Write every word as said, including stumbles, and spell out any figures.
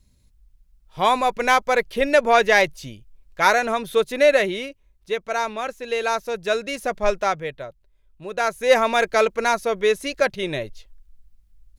हम अपना पर खिन्न भऽ जाइत छी कारण हम सोचने रही जे परामर्श लेलासँ जल्दी सफलता भेटत, मुदा से हमर कल्पनासँ बेसी कठिन अछि।